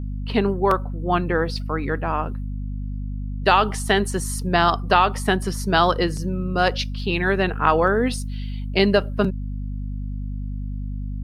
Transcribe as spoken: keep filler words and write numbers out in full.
can work wonders for your dog. Dog sense of smell, dog's sense of smell is much keener than ours. And the